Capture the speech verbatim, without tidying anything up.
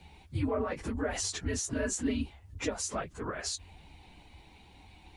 You are like the rest, Miss Leslie, just like the rest.